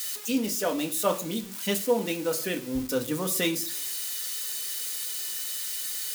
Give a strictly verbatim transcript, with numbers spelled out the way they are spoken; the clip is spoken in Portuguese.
inicialmente só comigo, respondendo as perguntas de vocês.